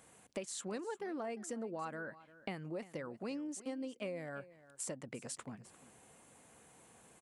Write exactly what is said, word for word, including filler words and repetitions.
They swim with their legs in the water and with their wings in the air, said the biggest one.